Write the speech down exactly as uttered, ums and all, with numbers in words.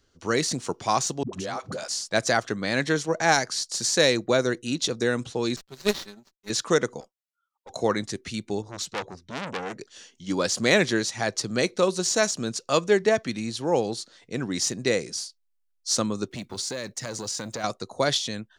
bracing for possible job cuts. That's after managers were asked to say whether each of their employees' positions is critical. According to people who spoke with Bloomberg, U S managers had to make those assessments of their deputies' roles in recent days. Some of the people said Tesla sent out the question